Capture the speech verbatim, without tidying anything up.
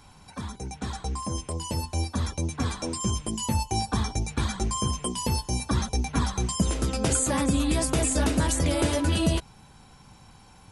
Mis anillos pesan más que mí.